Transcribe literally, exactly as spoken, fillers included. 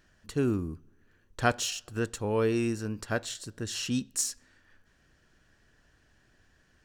Two, touched the toys and touched the sheets.